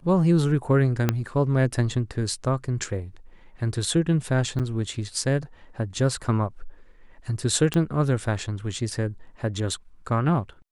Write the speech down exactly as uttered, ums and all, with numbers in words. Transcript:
While he was recording them, he called my attention to his stock in trade, and to certain fashions which he said had just come up, and to certain other fashions which he said had just gone out.